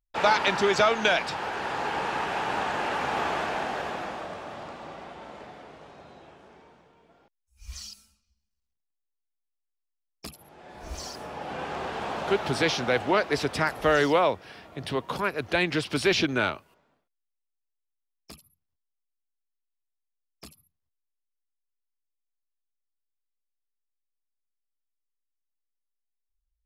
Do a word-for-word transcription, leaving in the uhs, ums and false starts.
That into his own net. Good position. They've worked this attack very well into a quite a dangerous position now.